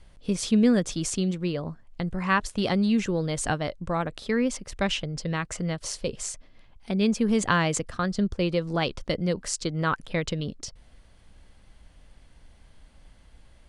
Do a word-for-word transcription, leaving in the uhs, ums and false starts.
His humility seemed real, and perhaps the unusualness of it brought a curious expression to Maxineff's face, and into his eyes a contemplative light that Noakes did not care to meet.